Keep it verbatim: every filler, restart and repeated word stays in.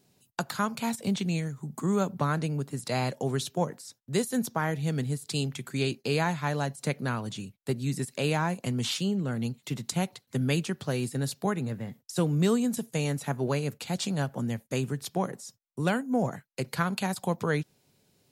a Comcast engineer who grew up bonding with his dad over sports. This inspired him and his team to create A I Highlights technology that uses A I and machine learning to detect the major plays in a sporting event, so millions of fans have a way of catching up on their favorite sports. Learn more at Comcast Corporation.